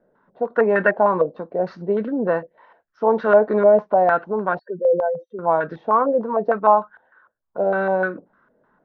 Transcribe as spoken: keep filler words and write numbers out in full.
Çok da geride kalmadı, çok yaşlı değilim de sonuç olarak üniversite hayatının başka bir enerjisi vardı. Şu an dedim acaba, eee